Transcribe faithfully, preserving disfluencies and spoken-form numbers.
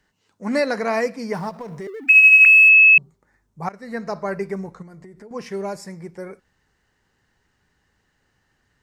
उन्हें लग रहा है कि यहाँ पर देव भारतीय जनता पार्टी के मुख्यमंत्री थे वो शिवराज सिंह की तरह